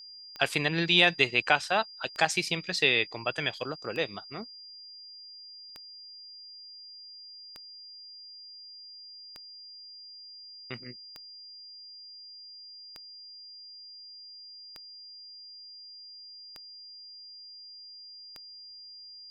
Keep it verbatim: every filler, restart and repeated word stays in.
al final del día, desde casa, a- casi siempre se combate mejor los problemas, ¿no? Ujú.